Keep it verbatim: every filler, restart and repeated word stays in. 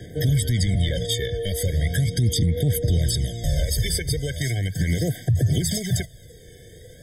Каждый день ярче. Оформи карту Тинькофф Платинум. А список заблокированных номеров вы сможете...